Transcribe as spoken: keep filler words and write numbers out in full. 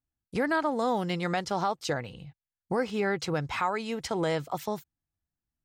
You're not alone in your mental health journey. We're here to empower you to live a full